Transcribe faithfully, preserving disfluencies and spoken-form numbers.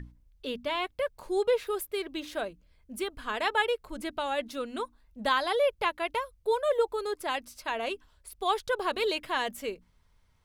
এটা একটা খুবই স্বস্তির বিষয় যে ভাড়া বাড়ি খুঁজে পাওয়ার জন্য দালালির টাকাটা কোনও লুকোনো চার্জ ছাড়াই স্পষ্টভাবে লেখা আছে।